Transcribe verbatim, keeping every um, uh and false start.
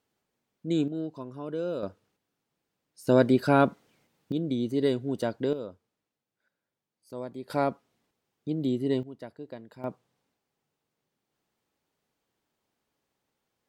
นี่หมู่ของเราเด้อ สวัสดีครับ ยินดีที่ได้เราจักเด้อ สวัสดีครับ ยินดีที่ได้เราจักคือกันครับ